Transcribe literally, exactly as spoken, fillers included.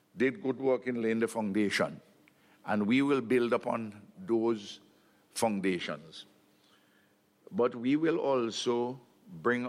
did good work in laying the foundation, and we will build upon those foundations. But we will also bring